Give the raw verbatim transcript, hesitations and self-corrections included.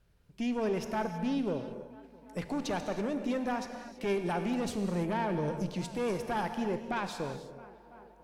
El estar vivo. Escucha, hasta que no entiendas que la vida es un regalo y que usted está aquí de paso,